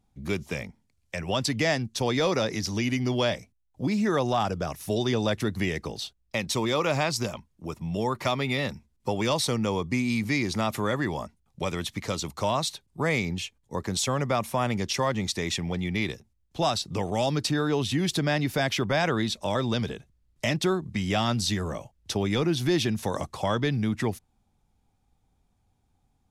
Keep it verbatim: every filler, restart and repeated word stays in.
Good thing. And once again, Toyota is leading the way. We hear a lot about fully electric vehicles, and Toyota has them, with more coming in. But we also know a B E V is not for everyone, whether it's because of cost, range, or concern about finding a charging station when you need it. Plus, the raw materials used to manufacture batteries are limited. Enter Beyond Zero, Toyota's vision for a carbon-neutral